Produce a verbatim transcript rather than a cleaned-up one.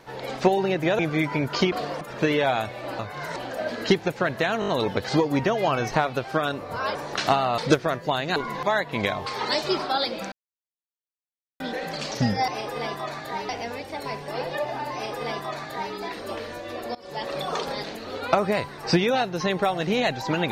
folding it together, if you can keep the uh, keep the front down a little bit, because what we don't want is have the front uh, the front flying out. How far it can go. I keep falling. Hmm. Like every time I fall, it like goes back to the front. Okay, so you have the same problem that he had just a minute ago.